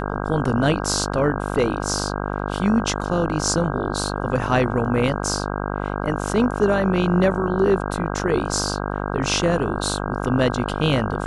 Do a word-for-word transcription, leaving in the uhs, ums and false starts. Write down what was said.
upon the night's starred face huge cloudy symbols of a high romance, and think that I may never live to trace their shadows with the magic hand of